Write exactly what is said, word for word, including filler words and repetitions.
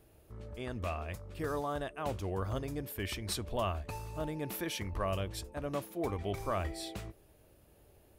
And by Carolina Outdoor Hunting and Fishing Supply, hunting and fishing products at an affordable price.